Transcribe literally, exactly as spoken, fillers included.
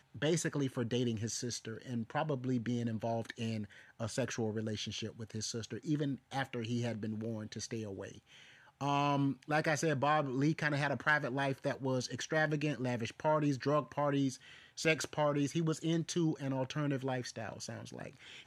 basically for dating his sister and probably being involved in a sexual relationship with his sister, even after he had been warned to stay away. Um, like I said, Bob Lee kind of had a private life that was extravagant, lavish parties, drug parties, sex parties. He was into an alternative lifestyle, sounds like.